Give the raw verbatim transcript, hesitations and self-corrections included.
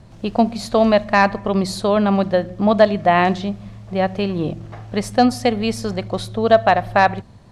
e conquistou um mercado promissor na modalidade de ateliê, prestando serviços de costura para fábricas